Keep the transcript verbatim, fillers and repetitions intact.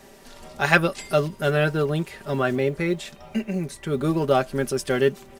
I have a, a, another link on my main page. It's to a Google Documents I started